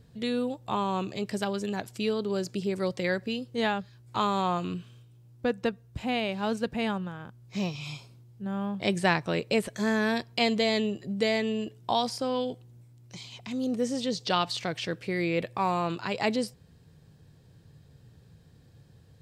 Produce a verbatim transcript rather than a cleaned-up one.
do, um, and because I was in that field, was behavioral therapy. Yeah. Um, but the pay, how's the pay on that? No. Exactly. It's uh, and then then also, I mean, this is just job structure. Period. Um, I I just.